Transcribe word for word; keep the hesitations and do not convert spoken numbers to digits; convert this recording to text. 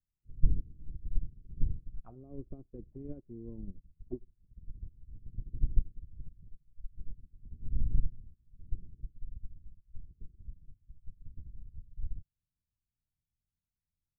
Aláùsá secretariat rọrùn.